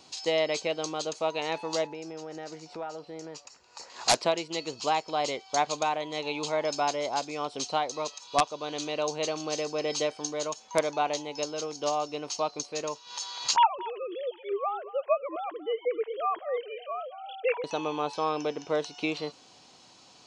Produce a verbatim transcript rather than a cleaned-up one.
Instead, I kill the motherfucking infrared beaming whenever she swallows semen. I tell these niggas blacklighted. Rap about a nigga, you heard about it. I be on some tightrope. Walk up in the middle, hit him with it with a different riddle. Heard about a nigga, little dog in a fucking fiddle. Some of my song, but the persecution.